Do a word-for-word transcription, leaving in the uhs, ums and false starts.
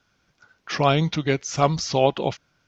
trying to get some sort of